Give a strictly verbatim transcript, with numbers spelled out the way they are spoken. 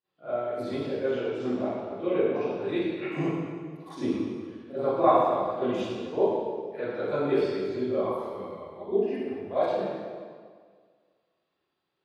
извините, опять же, результат, который можно проверить в стриме. Это плата количества код, это конверсия из лида в покупки, покупателя.